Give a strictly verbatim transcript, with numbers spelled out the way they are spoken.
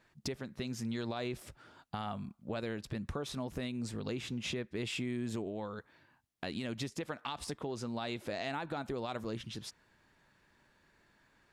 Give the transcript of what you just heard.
different things in your life, um, whether it's been personal things, relationship issues, or, uh, you know, just different obstacles in life. And I've gone through a lot of relationships.